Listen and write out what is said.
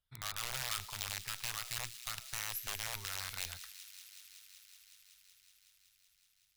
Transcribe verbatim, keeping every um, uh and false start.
Badaude mankomunitate baten parte ez diren udalerriak.